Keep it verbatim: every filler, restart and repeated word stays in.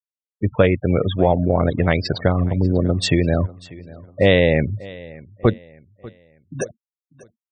we played them. It was one one at United Ground, and we won them two nil. Um, but